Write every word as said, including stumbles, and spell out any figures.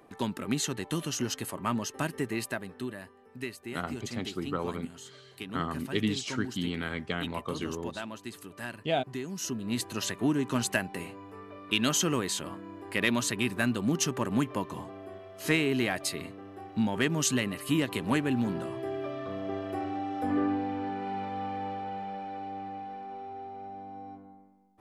El compromiso de todos los que formamos parte de esta aventura desde hace ochenta y cinco años, que nunca um, falte el combustible y que todos podamos disfrutar yeah. de un suministro seguro y constante. Y no solo eso, queremos seguir dando mucho por muy poco. C L H. Movemos la energía que mueve el mundo.